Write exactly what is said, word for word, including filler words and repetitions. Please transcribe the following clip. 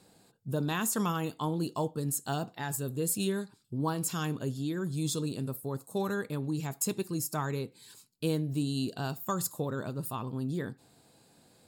The mastermind only opens up as of this year, one time a year, usually in the fourth quarter. And we have typically started in the uh, first quarter of the following year.